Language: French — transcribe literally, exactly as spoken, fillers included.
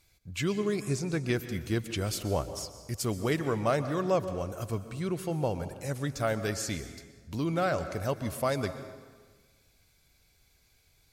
Jewelry isn't a gift you give just once. It's a way to remind your loved one of a beautiful moment every time they see it. Blue Nile can help you find the